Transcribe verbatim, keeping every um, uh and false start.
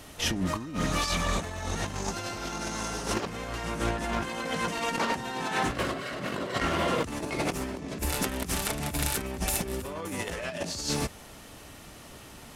Greaves. Oh yes.